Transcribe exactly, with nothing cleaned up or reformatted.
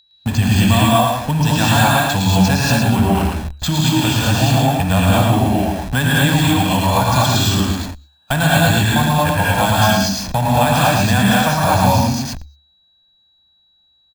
Mit dem Thema Unsicherheit zum Prozesssymbol. Zugriffsreservierung in der Werkgruppe. Wenn Erhebung auf Akzesse löst. Einer der Telefon-App auf eins vom dreißigsten März zweitausend.